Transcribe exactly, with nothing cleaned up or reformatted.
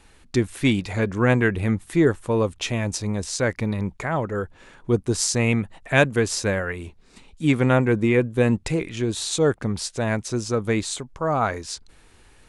Defeat had rendered him fearful of chancing a second encounter with the same adversary, even under the advantageous circumstances of a surprise.